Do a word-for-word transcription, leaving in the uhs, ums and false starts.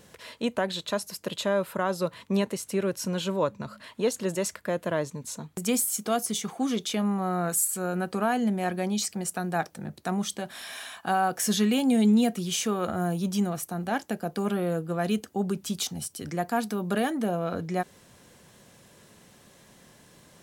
И также часто встречаю фразу «не тестируется на животных». Есть ли здесь какая-то разница? Здесь ситуация еще хуже, чем с натуральными органическими стандартами, потому что, к сожалению, нет еще единого стандарта, который говорит об этичности. Для каждого бренда, для